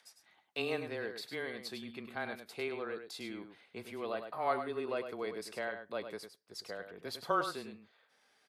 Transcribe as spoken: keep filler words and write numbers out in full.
and their experience, so you can kind of tailor it to if you were like, oh, I really like the way this character, like this this character, this person